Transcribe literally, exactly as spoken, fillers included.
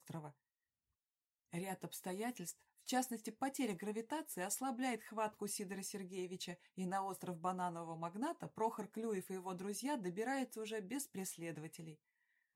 Ряд обстоятельств, в частности, потеря гравитации, ослабляет хватку Сидора Сергеевича, и на остров бананового магната Прохор Клюев и его друзья добираются уже без преследователей.